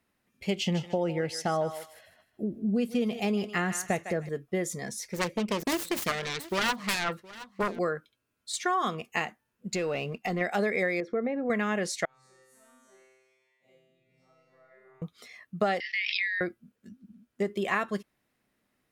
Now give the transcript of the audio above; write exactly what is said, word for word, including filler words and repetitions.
pigeonhole yourself within any aspect of the business. Because I think as business owners, we all have what we're strong at doing, and there are other areas where maybe we're not as strong. But that the application